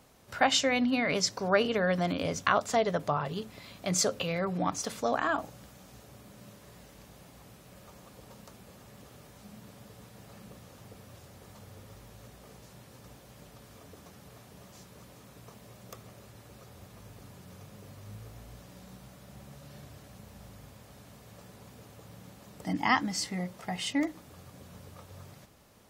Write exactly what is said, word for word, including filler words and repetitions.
Pressure in here is greater than it is outside of the body, and so air wants to flow out. Then atmospheric pressure